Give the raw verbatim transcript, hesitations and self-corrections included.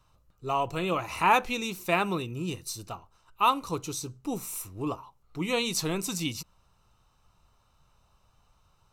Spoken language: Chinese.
老朋友 Happily Family 你也知道 Uncle 就是不服老，不愿意承认自己已经